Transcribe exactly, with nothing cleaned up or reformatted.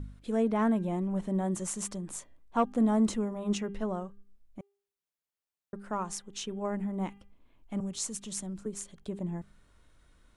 He lay down again with the nun's assistance, helped the nun to arrange her pillow, and her cross which she wore in her neck, and which Sister Simplice had given her.